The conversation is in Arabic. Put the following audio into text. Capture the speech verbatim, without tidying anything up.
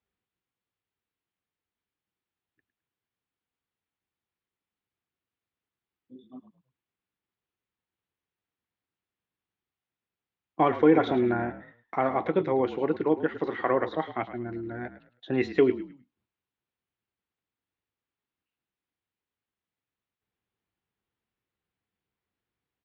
آه الفويل عشان أ أعتقد هو شغلته اللي هو بيحفظ الحرارة صح؟ عشان ال عشان يستوي.